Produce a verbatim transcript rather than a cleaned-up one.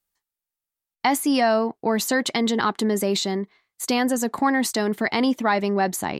S E O, or search engine optimization, stands as a cornerstone for any thriving website.